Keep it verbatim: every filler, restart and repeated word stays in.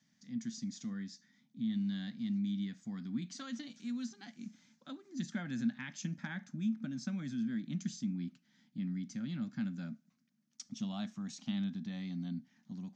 interesting stories in uh, in media for the week. So it's a, it was an, I wouldn't describe it as an action-packed week, but in some ways it was a very interesting week in retail. You know, kind of the July first Canada Day, and then a little